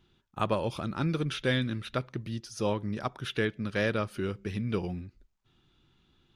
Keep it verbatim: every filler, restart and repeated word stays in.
Aber auch an anderen Stellen im Stadtgebiet sorgen die abgestellten Räder für Behinderungen.